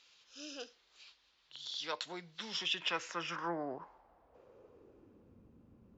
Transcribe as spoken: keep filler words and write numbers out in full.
Я твою душу сейчас сожру.